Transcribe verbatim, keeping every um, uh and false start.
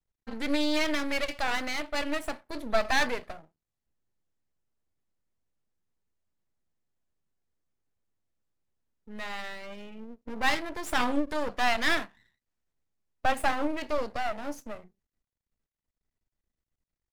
शब्द नहीं है ना मेरे कान है, पर मैं सब कुछ बता देता हूँ। नहीं, मोबाइल में तो साउंड तो होता है ना, पर साउंड भी तो होता है ना उसमें।